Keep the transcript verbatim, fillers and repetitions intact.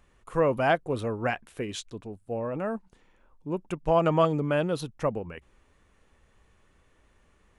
Krovac was a rat-faced little foreigner, looked upon among the men as a troublemaker.